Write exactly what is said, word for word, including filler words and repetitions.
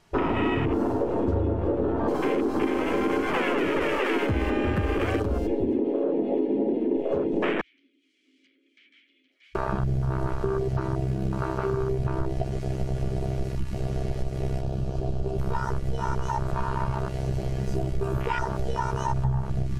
Check this out,